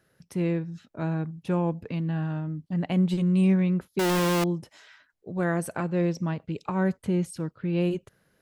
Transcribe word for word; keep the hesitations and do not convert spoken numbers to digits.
uh, job in a, an engineering field, whereas others might be artists or create